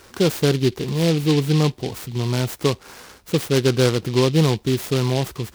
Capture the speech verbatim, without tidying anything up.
K. Sergej Tenjev zauzima posebno mesto. Sa svega devet godina upisuje Moskovski